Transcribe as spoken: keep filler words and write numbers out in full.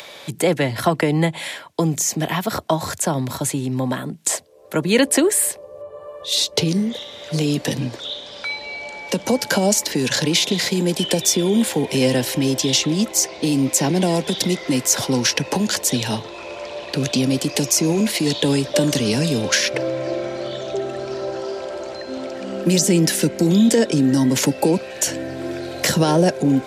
eben kann gönnen und man einfach achtsam kann sein im Moment. Probiert es aus. Still leben. Der Podcast für christliche Meditation von E R F Medien Schweiz in Zusammenarbeit mit netzkloster punkt c h. Durch die Meditation führt euch Andrea Jost. Wir sind verbunden im Namen von Gott, Quelle und